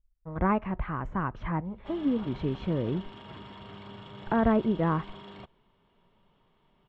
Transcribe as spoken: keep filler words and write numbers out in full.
ร่ายคาถาสาปฉันให้ยืนอยู่เฉยๆอะไรอีกอ่ะ